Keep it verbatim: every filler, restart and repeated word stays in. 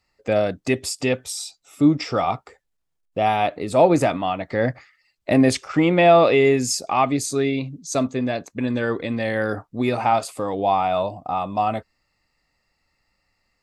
the Dips Dips food truck that is always at Moniker. And this cream ale is obviously something that's been in their in their wheelhouse for a while. Uh, Moniker